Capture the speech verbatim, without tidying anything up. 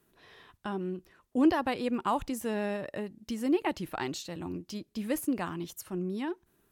Ähm, und aber eben auch diese, äh, diese negative Einstellung. Die, die wissen gar nichts von mir.